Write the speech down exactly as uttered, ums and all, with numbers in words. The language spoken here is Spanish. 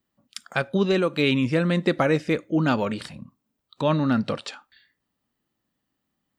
acude lo que inicialmente parece un aborigen, con una antorcha.